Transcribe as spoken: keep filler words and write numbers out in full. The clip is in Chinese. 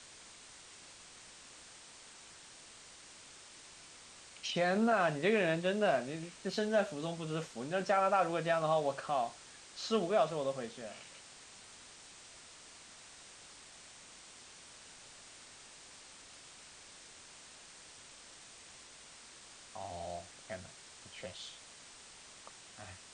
天呐，你这个人真的，你这身在福中不知福。你知道加拿大如果这样的话，我靠，十五个小时我都回去。哦，天呐，确实，哎。